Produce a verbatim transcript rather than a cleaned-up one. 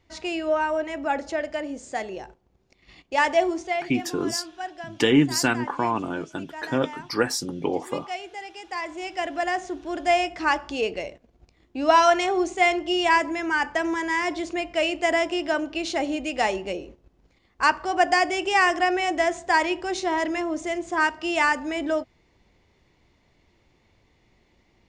के युवाओं ने बढ़ चढ़कर हिस्सा लिया। यादें हुसैन के मुहर्रम पर गम Dave Zancrano and Kirk Dressendorfer कई तरह के ताज़िए करबला सुपुर्द-ए खाक किए गए। युवाओं ने हुसैन की याद में मातम मनाया, जिसमें कई तरह की गम की शहीदी गाई गई। आपको बता दें कि आगरा में दस तारीख को शहर में हुसैन साहब की याद में लोग